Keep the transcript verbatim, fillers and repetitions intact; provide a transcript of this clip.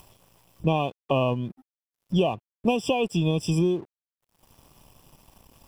那嗯呀，那下一集呢，其实